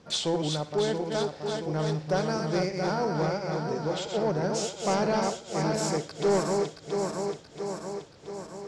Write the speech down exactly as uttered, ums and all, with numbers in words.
Pasó una puerta, una ventana de agua de dos horas para el sector